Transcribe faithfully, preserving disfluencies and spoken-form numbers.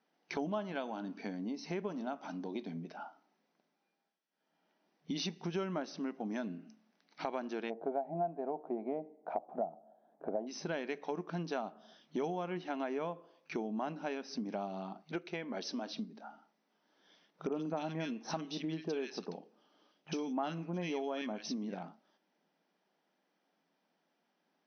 교만이라고 하는 표현이 세 번이나 반복이 됩니다. 이십구 절 말씀을 보면 하반절에 그가 행한 대로 그에게 갚으라. 그가 이스라엘의 거룩한 자 여호와를 향하여 교만하였음이라. 이렇게 말씀하십니다. 그런가 하면 삼십일 절에서도 주 만군의 여호와의 말씀이라.